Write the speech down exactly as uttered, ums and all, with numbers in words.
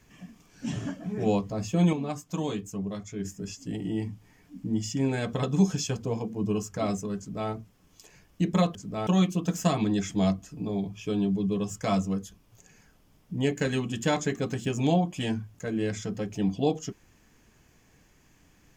Вот. А сёння ў нас троіца ўрачыстасці, і не сильная пра Духа Святого буду расказваць, да. І пра да. Троіцу таксама не шмат, ну, сёння буду расказваць. Некалі ў дзіцячай катэхізмоўкі, калі яшчэ такім хлопчыкам,